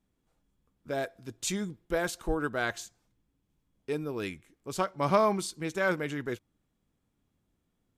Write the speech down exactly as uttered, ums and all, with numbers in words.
that the two best quarterbacks in the league, let's talk Mahomes, his dad was Major League Baseball.